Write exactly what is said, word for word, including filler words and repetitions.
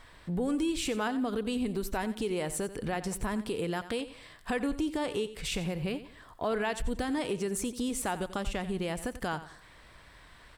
بوندی شمال مغربی ہندوستان کی ریاست راجستھان کے علاقے ہڈوتی کا ایک شہر ہے اور راجپوتانہ ایجنسی کی سابقہ شاہی ریاست کا